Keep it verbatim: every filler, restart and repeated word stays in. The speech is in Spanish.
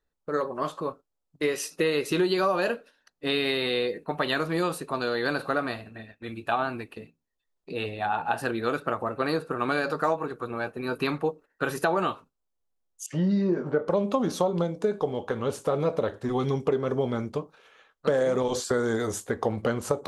pero lo conozco. Este, sí lo he llegado a ver. Eh, compañeros míos, cuando iba en la escuela, me, me, me invitaban de que eh, a, a servidores para jugar con ellos, pero no me había tocado porque pues no había tenido tiempo. Pero sí está bueno. Sí, de pronto visualmente como que no es tan atractivo en un primer momento, Ok. pero se este, compensa